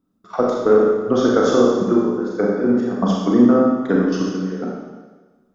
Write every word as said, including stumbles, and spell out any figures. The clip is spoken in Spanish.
Hotspur no se casó y tuvo descendencia masculina que lo sucediera.